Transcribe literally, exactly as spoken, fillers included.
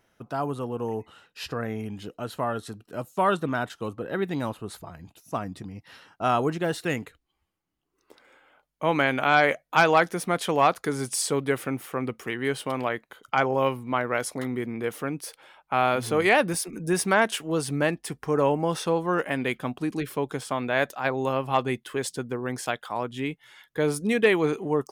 but that was a little strange as far as as far as the match goes. But everything else was fine, fine to me. Uh, what'd you guys think? Oh man, I I like this match a lot because it's so different from the previous one. Like I love my wrestling being different. Uh, mm-hmm. So yeah, this this match was meant to put Omos over, and they completely focused on that. I love how they twisted the ring psychology because New Day was were